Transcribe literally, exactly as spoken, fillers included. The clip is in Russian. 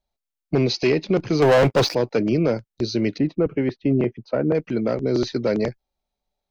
Мы настоятельно призываем посла Танина незамедлительно провести неофициальное пленарное заседание.